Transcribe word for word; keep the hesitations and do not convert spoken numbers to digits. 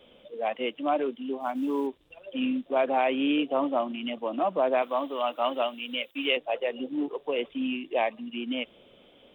ဆိုတာတဲ့ကျမတို့ဒီလိုဟာမျိုးဒီဘာသာရေးခေါင်းဆောင်နေနဲ့ပေါ့နော်ဘာသာပေါင်းစုံခေါင်းဆောင်နေနဲ့ပြီးတဲ့အခါကျလူမှုအဖွဲ့အစည်းကလူတွေနဲ့